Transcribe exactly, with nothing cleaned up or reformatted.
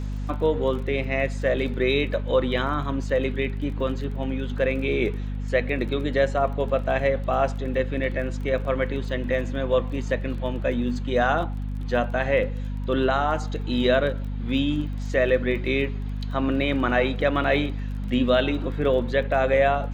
को बोलते हैं सेलिब्रेट, और यहाँ हम सेलिब्रेट की कौन सी फॉर्म यूज़ करेंगे? सेकंड, क्योंकि जैसा आपको पता है पास्ट इंडेफिनिट टेंस के अफर्मेटिव सेंटेंस में वर्ब की सेकंड फॉर्म का यूज़ किया जाता है। तो लास्ट ईयर वी सेलिब्रेटेड, हमने मनाई, क्या मनाई? दिवाली। तो फिर ऑब्जेक्ट आ गया